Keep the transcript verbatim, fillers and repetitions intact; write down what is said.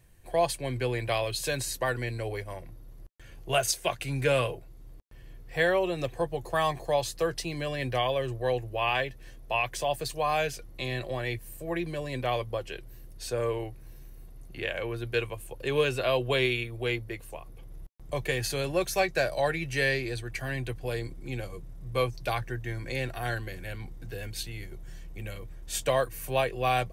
crossed one billion dollars since Spider-Man No Way Home. Let's fucking go. Harold and the Purple Crown crossed thirteen million dollars worldwide, box office-wise, and on a forty million dollars budget. So, yeah, it was a bit of a, it was a way, way big flop. Okay, so it looks like that R D J is returning to play, you know, both Doctor Doom and Iron Man in the M C U. You know, Stark Flight Lab